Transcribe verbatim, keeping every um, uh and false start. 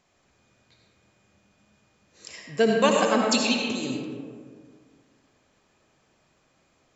Донбасс антигрипин.